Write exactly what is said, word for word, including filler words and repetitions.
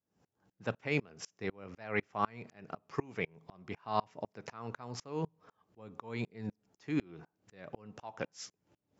The payments they were verifying and approving on behalf of the town council were going into their own pockets.